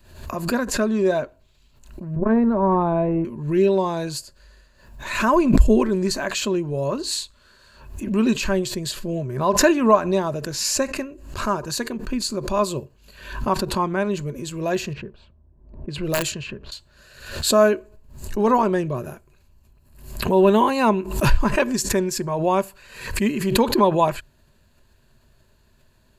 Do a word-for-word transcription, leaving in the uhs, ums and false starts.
I've got to tell you that when I realized how important this actually was, it really changed things for me. And I'll tell you right now that the second part, the second piece of the puzzle after time management is relationships. Is relationships. So what do I mean by that? Well, when I um I have this tendency, my wife, if you if you talk to my wife,